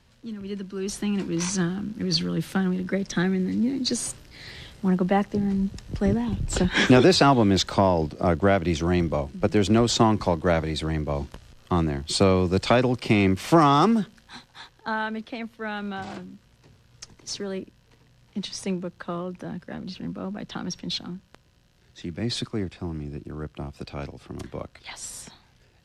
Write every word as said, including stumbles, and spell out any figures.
You know, we did the blues thing, and it was um, it was really fun. We had a great time, and then, you know, just want to go back there and play loud. So. Now, this album is called uh, Gravity's Rainbow, but there's no song called Gravity's Rainbow on there. So the title came from... Um, it came from uh, this really interesting book called uh, Gravity's Rainbow by Thomas Pynchon. So you basically are telling me that you ripped off the title from a book. Yes.